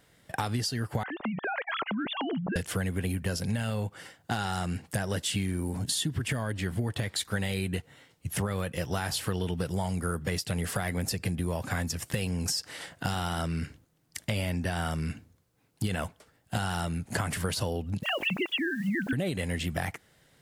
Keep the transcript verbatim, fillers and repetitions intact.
obviously requires that for anybody who doesn't know, um, that lets you supercharge your vortex grenade. You throw it, it lasts for a little bit longer based on your fragments. It can do all kinds of things. Um, and, um, you know, um, Contraverse hold grenade energy back.